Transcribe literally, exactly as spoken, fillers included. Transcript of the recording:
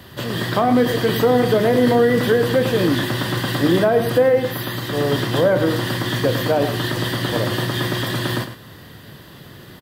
Comments or concerns on any marine transmission in the United States or wherever, get Skype, whatever.